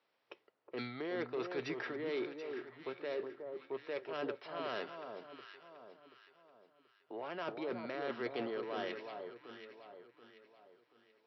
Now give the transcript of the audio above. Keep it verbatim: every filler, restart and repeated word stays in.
and miracles could you create with that with that kind of time? Why not be a maverick in your life?